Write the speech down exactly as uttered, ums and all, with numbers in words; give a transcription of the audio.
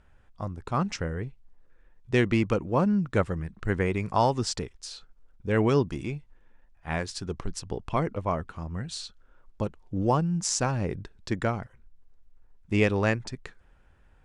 On the contrary, there be but one government pervading all the states, there will be, as to the principal part of our commerce, but one side to guard, the Atlantic